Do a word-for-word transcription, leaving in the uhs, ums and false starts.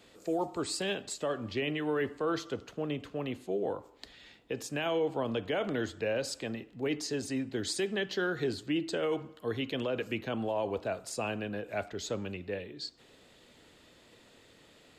four percent starting January first of twenty twenty-four. It's now over on the governor's desk, and it waits his either signature, his veto, or he can let it become law without signing it after so many days.